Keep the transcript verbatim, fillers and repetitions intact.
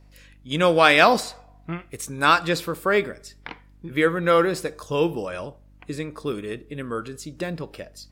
You know why else? Hmm. It's not just for fragrance. Have you ever noticed that clove oil is included in emergency dental kits?